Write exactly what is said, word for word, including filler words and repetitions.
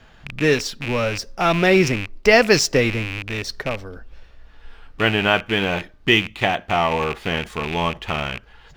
This was amazing. Devastating, this cover. Brendan, I've been a big Cat Power fan for a long time.